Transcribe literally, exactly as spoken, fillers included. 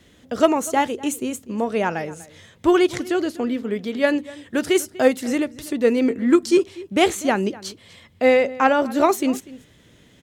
romancière et essayiste montréalaise. Pour l'écriture de son livre Le Guélion, l'autrice a utilisé le pseudonyme Louki Bersianic. Euh, alors, durant ses